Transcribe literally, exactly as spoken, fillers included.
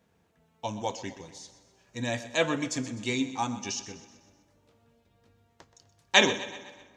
On what replays? And if I ever meet him in game, I'm just gonna... Anyway,